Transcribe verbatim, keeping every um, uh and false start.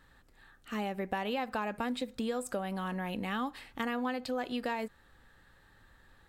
Hi everybody, I've got a bunch of deals going on right now, and I wanted to let you guys